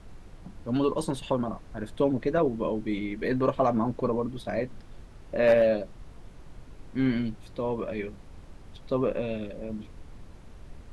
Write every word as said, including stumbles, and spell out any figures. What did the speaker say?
هم دول اصلا صحاب الملعب، عرفتهم وكده، وبقوا بي- بقيت بروح العب معاهم كوره برضو ساعات. آه. م- م، في الطوابق، ايوه. في الطوابق. آه.